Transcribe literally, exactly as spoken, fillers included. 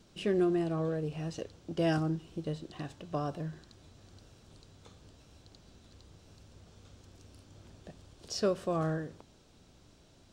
I'm sure Nomad already has it down. He doesn't have to bother. But so far,